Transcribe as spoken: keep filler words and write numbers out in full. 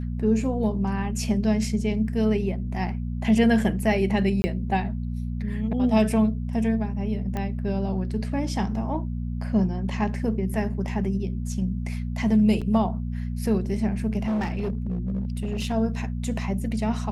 比如说我妈前段时间割了眼袋，她真的很在意她的眼袋，然后她终她终于把她眼袋割了，我就突然想到，哦，可能她特别在乎她的眼睛，她的美貌，所以我就想说给她买一个，嗯，就是稍微牌就牌子比较好